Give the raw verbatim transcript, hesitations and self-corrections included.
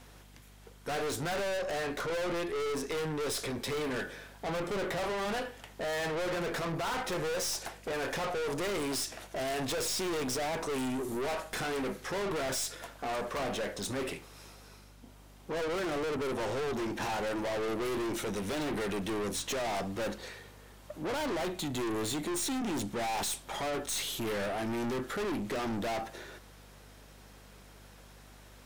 that is metal and corroded is in this container. I'm going to put a cover on it, and we're going to come back to this in a couple of days and just see exactly what kind of progress our project is making. Well, we're in a little bit of a holding pattern while we're waiting for the vinegar to do its job, but what I'd like to do is, you can see these brass parts here. I mean, they're pretty gummed up.